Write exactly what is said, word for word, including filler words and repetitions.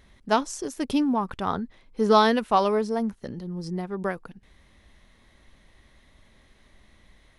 Thus, as the king walked on, his line of followers lengthened and was never broken.